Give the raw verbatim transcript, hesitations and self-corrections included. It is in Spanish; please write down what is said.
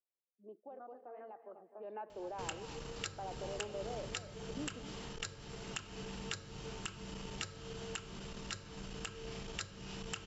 Mi cuerpo no estaba en la posición natural para tener un bebé.